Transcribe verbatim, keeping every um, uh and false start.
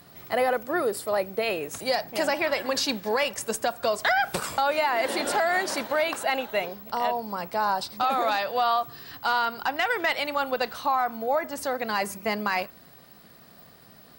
And I got a bruise for like days. Yeah, because yeah. I hear that when she breaks, the stuff goes. Oh yeah, if she turns, she breaks anything. Oh and... my gosh. All right, well, um, I've never met anyone with a car more disorganized than my